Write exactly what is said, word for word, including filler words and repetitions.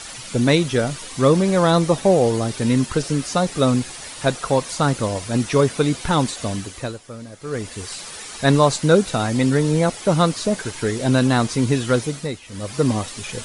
The Major, roaming around the hall like an imprisoned cyclone, had caught sight of and joyfully pounced on the telephone apparatus, and lost no time in ringing up the Hunt secretary and announcing his resignation of the mastership.